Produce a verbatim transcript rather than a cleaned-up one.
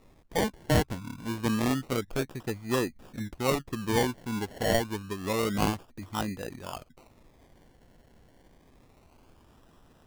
Postpartum is the name for a purchase of yolks employed to grow from the falls of the lower mass behind the yolk.